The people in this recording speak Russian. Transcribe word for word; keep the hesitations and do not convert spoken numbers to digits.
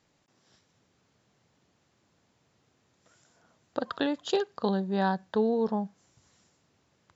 подключи клавиатуру